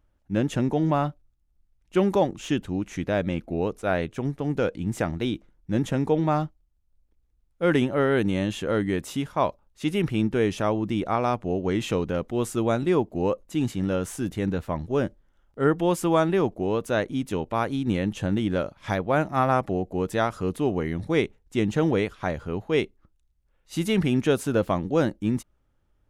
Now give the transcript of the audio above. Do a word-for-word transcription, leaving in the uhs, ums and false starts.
能成功吗？中共试图取代美国在中东的影响力，能成功吗？二零二二年十二月七号，习近平对沙烏地阿拉伯为首的波斯湾六国进行了四天的访问，而波斯湾六国在一九八一年成立了海湾阿拉伯国家合作委员会，简称为海合会。习近平这次的访问引起